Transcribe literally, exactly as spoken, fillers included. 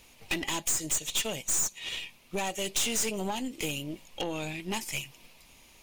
an absence of choice, rather choosing one thing or nothing.